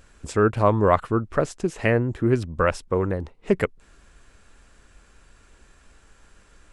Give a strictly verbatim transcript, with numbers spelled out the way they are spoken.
Sir Tom Rockford pressed his hand to his breastbone and hiccuped.